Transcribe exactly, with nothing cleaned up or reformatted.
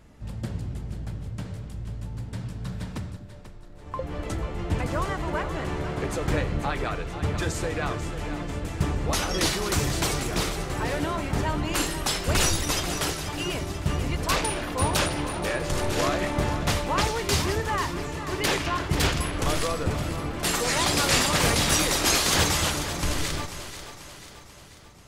I don't have a weapon. It's okay. I got it. Just stay down. What are they doing in Sicily? I don't know. You tell me. Wait. Ian, did you talk on the phone? Yes. Why? Why would you do that? Who did you talk to? My brother. Well, that's not a right here.